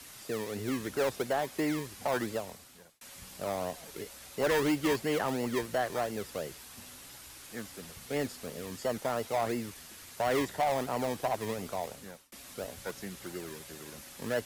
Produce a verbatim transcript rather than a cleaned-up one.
and, and he's a girl to back to, the party's on. Yeah. Uh, whatever he gives me, I'm gonna give it back right in his face. Instantly. Instantly. And sometimes while he's while he's calling, I'm on top of him calling. Yeah. So that seems to really work. And that's